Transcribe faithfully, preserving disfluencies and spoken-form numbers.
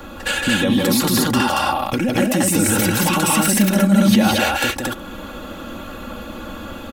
لم تصدها رأت الزر في العاصفة الرملية.